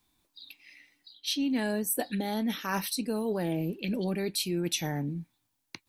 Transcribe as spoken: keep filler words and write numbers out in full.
She knows that men have to go away in order to return.